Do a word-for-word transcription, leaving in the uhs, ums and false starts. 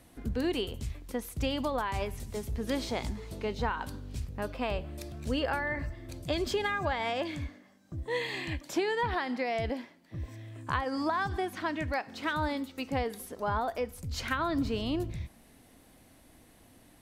booty to stabilize this position. Good job. Okay, we are inching our way to the hundred. I love this hundred rep challenge because, well, it's challenging.